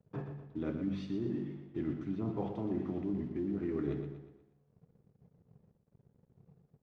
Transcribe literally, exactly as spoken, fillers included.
La Bussier est le plus important des cours d'eau du pays riolais.